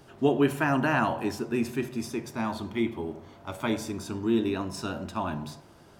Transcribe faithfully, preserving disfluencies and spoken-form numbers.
What we've found out is that these fifty-six thousand people are facing some really uncertain times.